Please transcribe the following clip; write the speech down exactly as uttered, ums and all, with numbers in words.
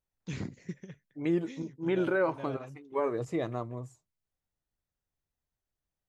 Mil, mil Una, reos una contra cien balanza. guardias, sí ganamos.